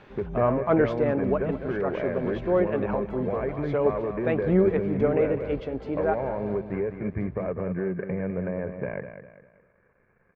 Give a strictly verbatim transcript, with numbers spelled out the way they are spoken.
um, understand what infrastructure has been destroyed and to help rebuild. So thank you if you donated H N T to that. Along with the S and P five hundred and the NASDAQ.